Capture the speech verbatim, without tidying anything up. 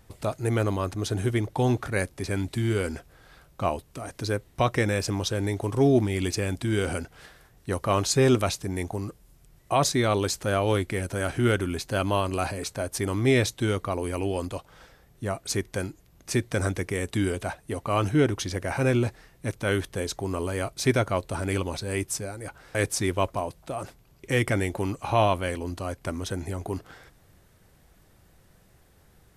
mutta nimenomaan tämmöisen hyvin konkreettisen työn kautta, että se pakenee semmoiseen niin kuin ruumiilliseen työhön, joka on selvästi niin kuin asiallista ja oikeaa ja hyödyllistä ja maanläheistä, että siinä on mies, työkalu ja luonto ja sitten, sitten hän tekee työtä, joka on hyödyksi sekä hänelle että yhteiskunnalle ja sitä kautta hän ilmaisee itseään ja etsii vapauttaan, eikä niin kuin haaveilun tai tämmöisen jonkun